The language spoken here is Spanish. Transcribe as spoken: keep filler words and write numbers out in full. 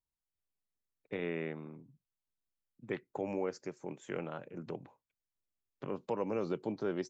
em, de cómo es que funciona el domo. Por, por lo menos de punto de vista